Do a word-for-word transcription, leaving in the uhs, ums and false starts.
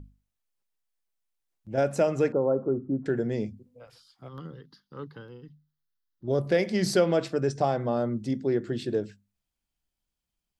That sounds like a likely future to me. Yes. All right. Okay. Well, thank you so much for this time. I'm deeply appreciative.